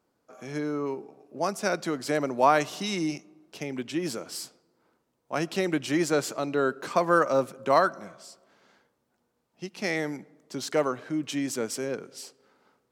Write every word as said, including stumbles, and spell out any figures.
who once had to examine why he came to Jesus, why he came to Jesus under cover of darkness. He came to discover who Jesus is.